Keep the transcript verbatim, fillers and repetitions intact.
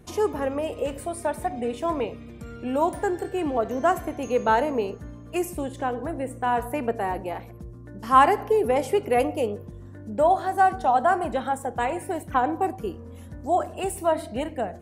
विश्व भर में एक सौ सड़सठ देशों में लोकतंत्र की मौजूदा स्थिति के बारे में इस सूचकांक में विस्तार से बताया गया है। भारत की वैश्विक रैंकिंग दो हज़ार चौदह में जहां सत्ताईसवें स्थान पर थी, वो इस वर्ष गिरकर